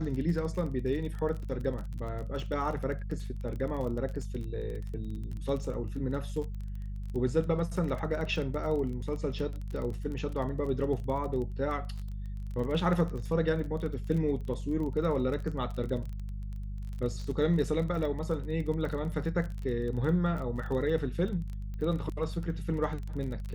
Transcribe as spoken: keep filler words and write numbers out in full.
الانجليزي اصلا بيضايقني في حوار الترجمه، ما بقاش بقى عارف اركز في الترجمه ولا اركز في في المسلسل او الفيلم نفسه، وبالذات بقى مثلا لو حاجه اكشن بقى والمسلسل شد او الفيلم شد وعاملين بقى بيضربوا في بعض وبتاع، فما بقاش عارف اتفرج يعني بمتعه الفيلم والتصوير وكده ولا اركز مع الترجمه بس. وكمان يا سلام بقى لو مثلا ايه جمله كمان فاتتك مهمه او محوريه في الفيلم كده، انت خلاص فكره الفيلم راحت منك.